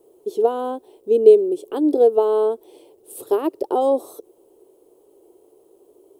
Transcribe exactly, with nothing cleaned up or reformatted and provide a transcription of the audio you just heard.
ich wahr, wie nehmen mich andere wahr. Fragt auch